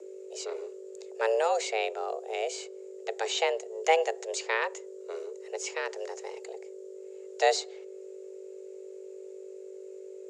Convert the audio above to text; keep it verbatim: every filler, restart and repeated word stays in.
Maar nocebo is, de patiënt denkt dat het hem schaadt en het schaadt hem daadwerkelijk. Dus